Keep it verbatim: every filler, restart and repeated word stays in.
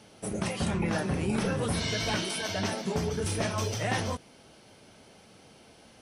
Déjame la reír, cosita tan usada, todo deseo.